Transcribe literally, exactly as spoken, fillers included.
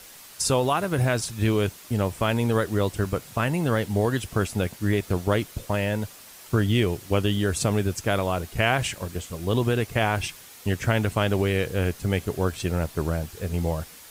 So a lot of it has to do with, you know, finding the right realtor, but finding the right mortgage person that can create the right plan for you, whether you're somebody that's got a lot of cash or just a little bit of cash, and you're trying to find a way uh, to make it work so you don't have to rent anymore.